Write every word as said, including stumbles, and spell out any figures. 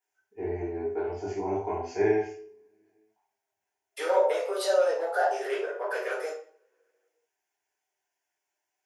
eh, pero no sé si vos los conocés. Yo he escuchado de Boca y River, porque creo que